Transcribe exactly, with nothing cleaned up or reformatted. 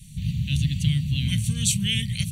as a guitar player? My first rig, I